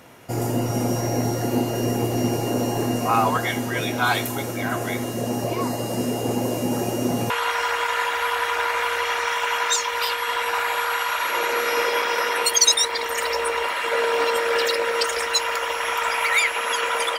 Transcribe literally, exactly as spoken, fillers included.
Wow, we're getting really high quickly, aren't we?